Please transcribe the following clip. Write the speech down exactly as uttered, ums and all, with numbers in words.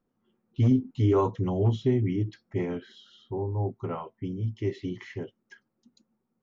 Die Diagnose wird per Sonographie gesichert.